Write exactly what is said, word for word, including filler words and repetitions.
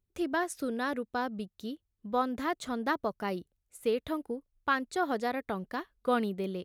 ଥିବା ସୁନାରୂପା ବିକି ବନ୍ଧା ଛନ୍ଦା ପକାଇ, ଶେଠଙ୍କୁ ପାଞ୍ଚ ହଜାର ଟଙ୍କା ଗଣିଦେଲେ ।